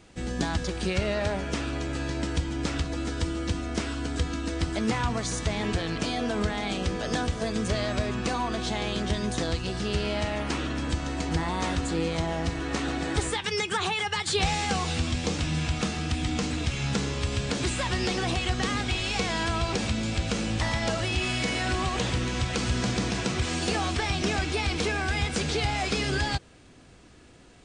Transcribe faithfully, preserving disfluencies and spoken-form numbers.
not to care. And now we're standing in the rain, but nothing's ever gonna change until you hear, my dear, the seven things I hate about you. The seven things I hate about you. Oh, you. Your vain, your games, you're insecure, you love